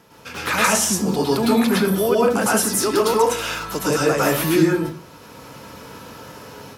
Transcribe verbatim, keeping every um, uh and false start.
Kasten oder dunklem Roten assoziiert wird, wird halt bei vielen